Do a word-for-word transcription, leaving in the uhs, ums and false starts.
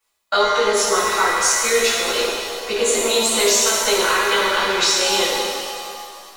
opens my heart spiritually because it means there's something I don't understand.